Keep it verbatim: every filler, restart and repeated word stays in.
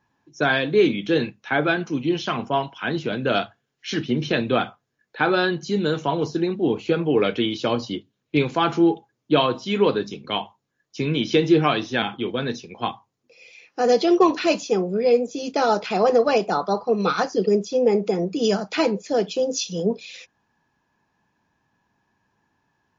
在烈屿镇台湾驻军上方盘旋的视频片段，台湾金门防务司令部宣布了这一消息，并发出要击落的警告。请你先介绍一下有关的情况。好的，中共派遣无人机到台湾的外岛，包括马祖跟金门等地啊，探测军情。